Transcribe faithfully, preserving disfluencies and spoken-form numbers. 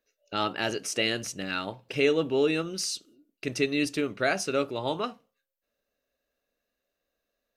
um, as it stands now. Caleb Williams continues to impress at Oklahoma.